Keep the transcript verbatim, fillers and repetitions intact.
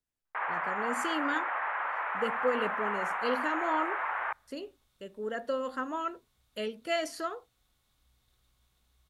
la carne encima, después le pones el jamón, ¿sí? Que cubra todo jamón, el queso,